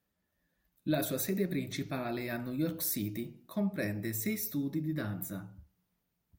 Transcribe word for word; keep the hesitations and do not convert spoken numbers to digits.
La sua sede principale a New York City comprende sei studi di danza.